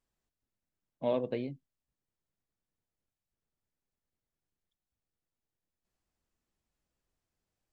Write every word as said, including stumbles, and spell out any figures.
और बताइए।